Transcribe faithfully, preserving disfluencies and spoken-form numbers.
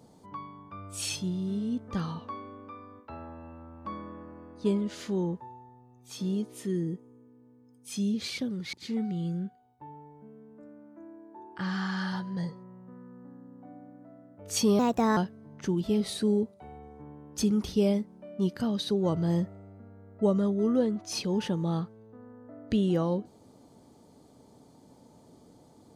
祈祷。因父及子及圣之名，阿们。亲爱的主耶稣，今天你告诉我们，我们无论求什么，必有